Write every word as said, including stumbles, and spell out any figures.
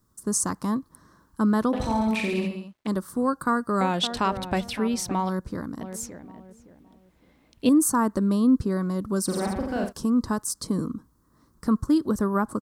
The second, a metal palm tree, and a four-car garage topped by three smaller pyramids. Inside the main pyramid was a replica of King Tut's tomb, complete with a replica